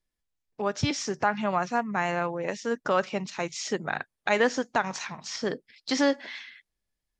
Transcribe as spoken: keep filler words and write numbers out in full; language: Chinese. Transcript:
我即使当天晚上买了，我也是隔天才吃嘛，买的是当场吃，就是